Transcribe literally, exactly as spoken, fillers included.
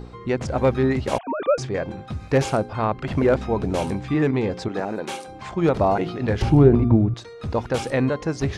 Jetzt aber will ich auch was werden. Deshalb habe ich mir vorgenommen, viel mehr zu lernen. Früher war ich in der Schule nie gut, doch das änderte sich